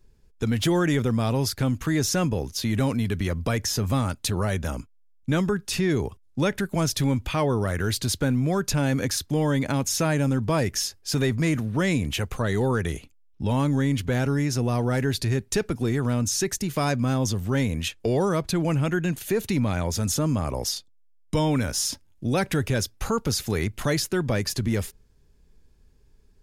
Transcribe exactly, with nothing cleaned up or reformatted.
The majority of their models come pre-assembled, so you don't need to be a bike savant to ride them. Number two, Lectric wants to empower riders to spend more time exploring outside on their bikes, so they've made range a priority. Long-range batteries allow riders to hit typically around sixty-five miles of range, or up to one hundred fifty miles on some models. Bonus, Lectric has purposefully priced their bikes to be a